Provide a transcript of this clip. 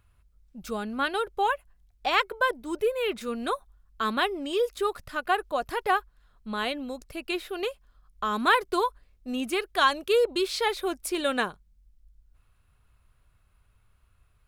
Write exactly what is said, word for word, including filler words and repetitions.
জন্মানোর পর এক বা দু'দিনের জন্য আমার নীল চোখ থাকার কথাটা মায়ের মুখ থেকে শুনে আমার তো নিজের কানকেই বিশ্বাস হচ্ছিল না!